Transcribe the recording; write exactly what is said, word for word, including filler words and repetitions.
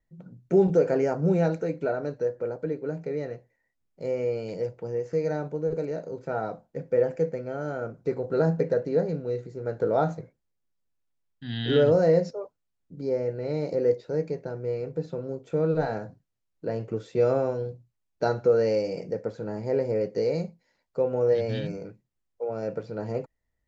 punto de calidad muy alto y claramente después las películas que vienen, eh, después de ese gran punto de calidad, o sea, esperas que tenga, que cumpla las expectativas y muy difícilmente lo hacen. Mm, Luego de eso viene el hecho de que también empezó mucho la, la inclusión tanto de, de personajes L G B T como ujú. de, como de personajes